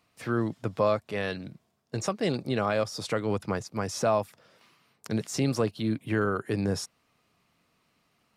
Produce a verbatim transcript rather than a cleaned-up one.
through the book, and and something, you know, I also struggle with my, myself, and it seems like you you're in this